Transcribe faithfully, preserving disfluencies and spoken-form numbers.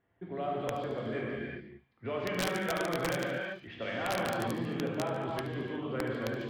Vinculados ao seu gabinete. Jorginho Neto e Carlos Estranharam-se muitos detalhes do segundo turno da eleição.